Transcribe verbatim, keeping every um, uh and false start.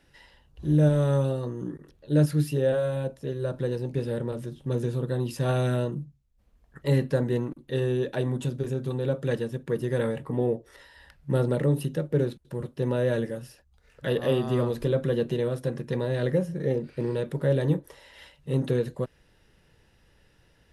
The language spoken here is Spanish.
La, la suciedad, eh, la playa se empieza a ver más, des- más desorganizada. Eh, también eh, hay muchas veces donde la playa se puede llegar a ver como más marroncita, pero es por tema de algas. Hay, hay- Ah, digamos que la playa tiene bastante tema de algas eh, en una época del año. Entonces,